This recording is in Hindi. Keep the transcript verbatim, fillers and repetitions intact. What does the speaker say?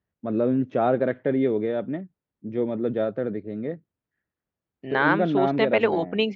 मतलब इन चार करेक्टर ये हो गए अपने, जो मतलब ज्यादातर दिखेंगे। तो नाम इनका नाम सोचते क्या हैं पहले, रखना है? ओपनिंग